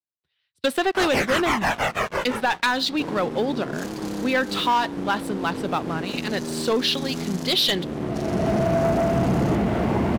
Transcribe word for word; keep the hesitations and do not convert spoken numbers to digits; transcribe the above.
Specifically with women, is that as we grow older, we are taught less and less about money, and it's socially conditioned